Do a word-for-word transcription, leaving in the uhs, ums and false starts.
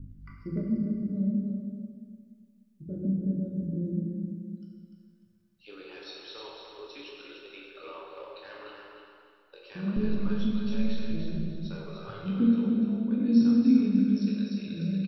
Você está com Você está com Here we have some source footage from the Pete alarm camera. The camera has most limitations, so will only record when there's something in the vicinity of the